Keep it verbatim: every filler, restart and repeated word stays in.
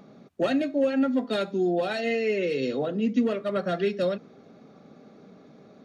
Wanni kun waan fakkaatu waa'ee wanniitti wal qabataa beektaa